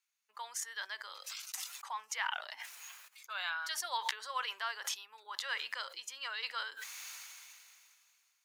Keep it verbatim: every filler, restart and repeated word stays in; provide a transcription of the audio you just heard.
公司的那个框架了欸。对啊，就是我比如说我领到一个题目，我就有一个已经有一个